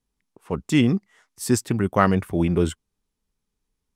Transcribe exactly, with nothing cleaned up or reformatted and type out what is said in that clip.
fourteen, system requirement for Windows